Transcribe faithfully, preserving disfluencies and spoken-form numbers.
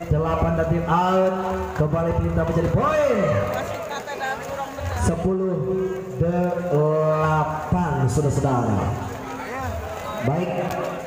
delapan detik out, kembali pindah menjadi poin sepuluh delapan saudara-saudara. Baik.